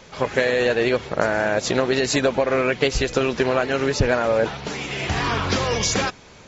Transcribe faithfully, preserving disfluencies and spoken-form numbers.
Jorge, ya te digo, uh, si no hubiese sido por Casey estos últimos años hubiese ganado él.